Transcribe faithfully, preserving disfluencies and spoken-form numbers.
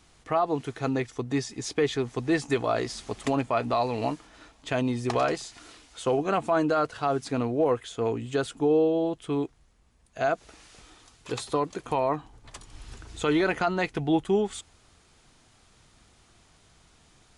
problem to connect for this, especially for this device, for twenty-five dollar one Chinese device. So we're gonna find out how it's gonna work. So you just go to app, just start the car. So you're gonna connect the Bluetooth.